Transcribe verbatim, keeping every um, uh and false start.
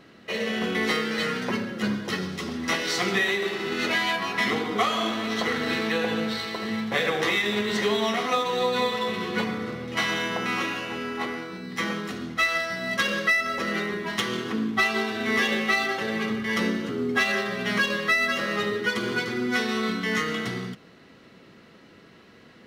Someday you're gonna turn to dust, and the wind's gonna blow.